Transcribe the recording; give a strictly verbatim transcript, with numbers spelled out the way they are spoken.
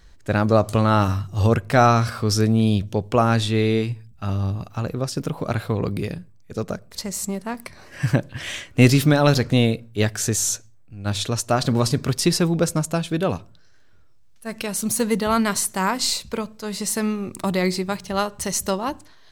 která byla plná horka, chození po pláži, ale i vlastně trochu archeologie. Je to tak? Přesně tak. Nejdřív mi ale řekni, jak jsi našla stáž, nebo vlastně proč jsi se vůbec na stáž vydala? Tak já jsem se vydala na stáž, protože jsem od jak živa chtěla cestovat.